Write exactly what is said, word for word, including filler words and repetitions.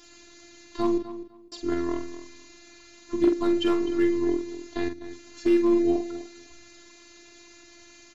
Town Smyrna, Bukit Panjang Ring Road and Faber Walk.